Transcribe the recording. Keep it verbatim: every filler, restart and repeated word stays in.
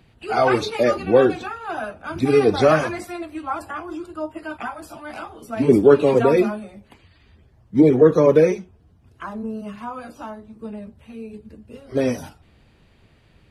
You, hours at work. I'm get saying, a job. I understand if you lost hours, you could go pick up hours somewhere else. Like, you ain't work all day? You ain't work all day? I mean, how else are you going to pay the bill? Man,